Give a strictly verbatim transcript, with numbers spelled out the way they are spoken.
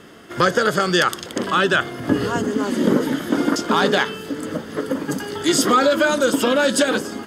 Baytar Efendi ya. Haydi. Haydi Nazım. Haydi. İsmail Efendi sonra içeriz.